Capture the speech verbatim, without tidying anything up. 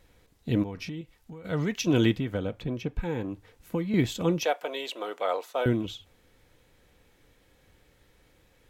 Emoji were originally developed in Japan for use on Japanese mobile phones.